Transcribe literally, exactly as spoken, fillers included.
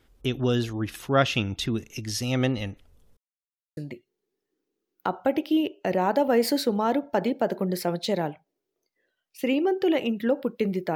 It was refreshing to examine and అప్పటికి రాధ వయసు సుమారు పది పదకొండు సంవత్సరాలు. శ్రీమంతుల ఇంట్లో పుట్టింది తాను.